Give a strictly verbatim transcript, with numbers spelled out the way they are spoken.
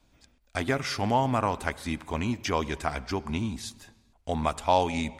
اگر شما مرا تکذیب کنید جای تعجب نیست. امتهایی